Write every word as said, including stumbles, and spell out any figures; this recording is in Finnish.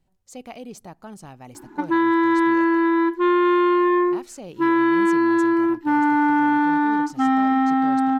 sekä edistää kansainvälistä koirayhteistyötä. F C I on ensimmäisen kerran perustettu vuonna tuhatyhdeksänsataayksitoista